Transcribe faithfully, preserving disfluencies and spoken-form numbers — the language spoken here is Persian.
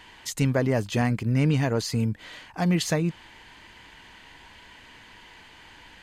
استیم ولی از جنگ نمی هراسیم. امیر سعید